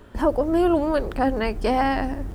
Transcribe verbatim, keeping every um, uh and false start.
เราก็ไม่รู้เหมือนกันนะแก